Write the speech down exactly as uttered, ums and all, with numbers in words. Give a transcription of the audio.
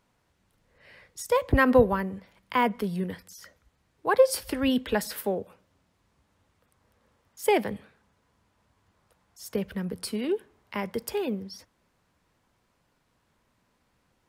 Step number one, add the units. What is three plus four? seven. Step number two, add the tens.